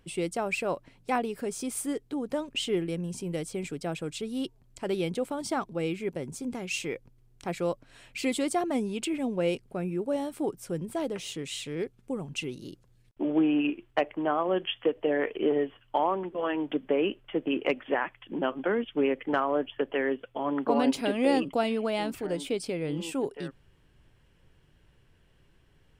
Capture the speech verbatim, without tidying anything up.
学教授亚历克西斯·杜登是联名性的签署教授之一，他的研究方向为日本近代史。他说，史学家们一致认为，关于慰安妇存在的史实不容置疑。We acknowledge that there is ongoing debate to the exact numbers. We acknowledge that there is ongoing debate. 我们承认关于慰安妇的确切人数。